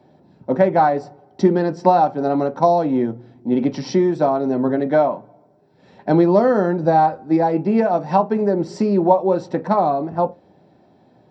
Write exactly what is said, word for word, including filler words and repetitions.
Okay, guys, two minutes left, and then I'm going to call you. You need to get your shoes on, and then we're going to go. And we learned that the idea of helping them see what was to come helped